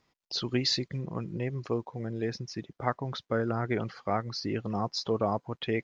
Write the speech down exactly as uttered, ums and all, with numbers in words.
Zu Risiken und Nebenwirkungen lesen Sie die Packungsbeilage und fragen Sie Ihren Arzt oder Apotheker.